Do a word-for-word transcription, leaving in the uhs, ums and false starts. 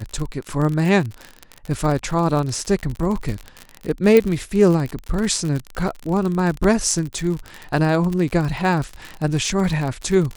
I took it for a man. If I trod on a stick and broke it, it made me feel like a person had cut one of my breaths in two, and I only got half, and the short half too.